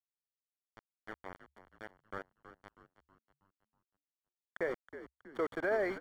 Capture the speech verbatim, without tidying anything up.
Okay, so today